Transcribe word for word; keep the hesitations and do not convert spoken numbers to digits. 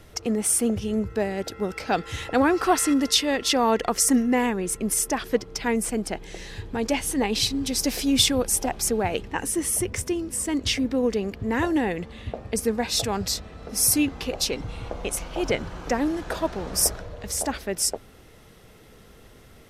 in the singing bird will come. Now I'm crossing the churchyard of St Mary's in Stafford town centre. My destination just a few short steps away. That's a sixteenth century building now known as the restaurant The Soup Kitchen. It's hidden down the cobbles of Stafford's